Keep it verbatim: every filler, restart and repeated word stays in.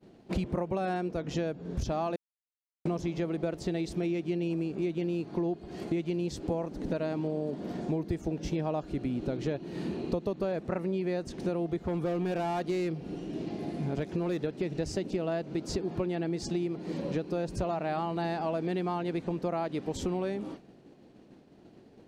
problém, takže přáli říct, že v Liberci nejsme jediný, jediný klub, jediný sport, kterému multifunkční hala chybí. Takže toto to je první věc, kterou bychom velmi rádi řeknuli do těch deseti let, byť si úplně nemyslím, že to je zcela reálné, ale minimálně bychom to rádi posunuli.